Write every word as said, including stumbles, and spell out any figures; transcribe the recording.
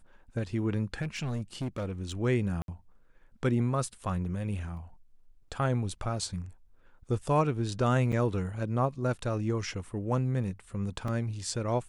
that he would intentionally keep out of his way now, but he must find him anyhow. Time was passing. The thought of his dying elder had not left Alyosha for one minute from the time he set off